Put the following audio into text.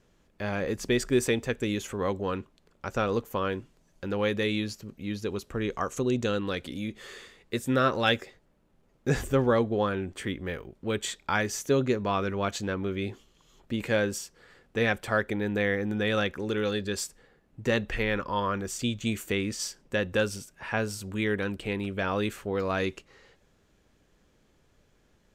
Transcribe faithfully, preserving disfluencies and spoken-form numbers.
Uh, it's basically the same tech they used for Rogue One. I thought it looked fine, and the way they used used it was pretty artfully done. Like you, it's not like the Rogue One treatment, which I still get bothered watching that movie because they have Tarkin in there, and then they like literally just deadpan on a C G face that does has weird uncanny valley for like